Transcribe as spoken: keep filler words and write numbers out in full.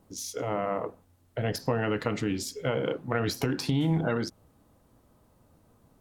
uh, and exploring other countries. Uh, when I was thirteen, I was